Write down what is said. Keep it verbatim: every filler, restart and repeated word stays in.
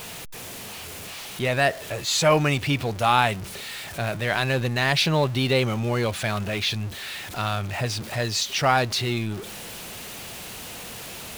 Yeah, that uh, so many people died uh, there. I know the National D-Day Memorial Foundation um, has has tried to